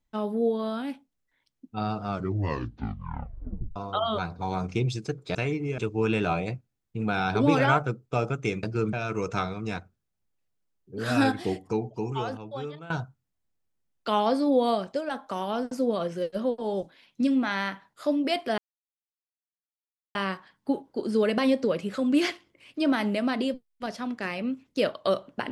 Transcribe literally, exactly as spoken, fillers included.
Cờ vua ấy. Ờ ờ đúng rồi. Ờ, Ờ, hoàng hoàng kiếm sẽ thích trả thấy cho vui lê lợi ấy, nhưng mà đúng không biết rồi ở đó. đó tôi, tôi có tìm gươm uh, rùa thần không nha. uh, củ củ củ rùa Có hầu rùa nhá. gươm á. Có rùa, tức là có rùa ở dưới hồ, nhưng mà không biết là là cụ cụ rùa đấy bao nhiêu tuổi thì không biết. Nhưng mà nếu mà đi vào trong cái kiểu ở bạn